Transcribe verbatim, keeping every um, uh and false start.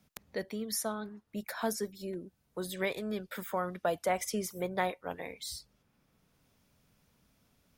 The theme song "Because of You" was written and performed by Dexys Midnight Runners.